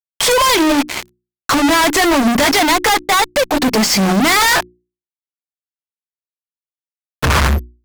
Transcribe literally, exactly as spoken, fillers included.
つまり、この技も無駄じゃなかったってことですよね。